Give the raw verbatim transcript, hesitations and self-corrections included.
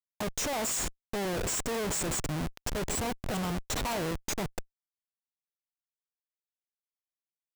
A truss, or steel system, takes up an entire truck.